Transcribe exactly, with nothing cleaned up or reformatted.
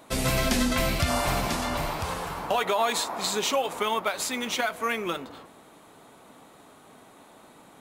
Hi guys, this is a short film about Sing and Shout for England.